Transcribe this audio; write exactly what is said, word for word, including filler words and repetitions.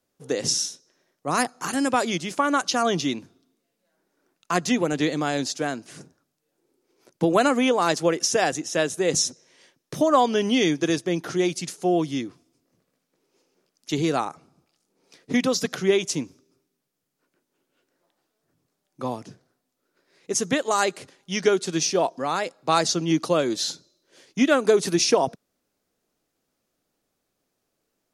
this, right? I don't know about you. Do you find that challenging? I do when I do it in my own strength. But when I realize what it says, it says this: put on the new that has been created for you. Do you hear that? Who does the creating? God. It's a bit like you go to the shop, right? Buy some new clothes. You don't go to the shop